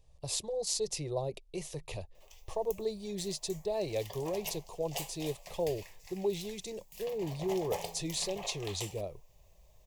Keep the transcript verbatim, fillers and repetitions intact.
A small city like Ithaca probably uses today a greater quantity of coal than was used in all Europe two centuries ago.